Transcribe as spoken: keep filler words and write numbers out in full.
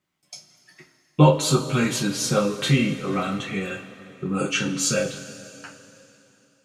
"Lots of places sell tea around here," the merchant said.